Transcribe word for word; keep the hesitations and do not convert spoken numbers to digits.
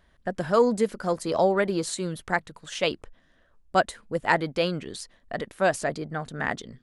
that the whole difficulty already assumes practical shape, but with added dangers that at first I did not imagine.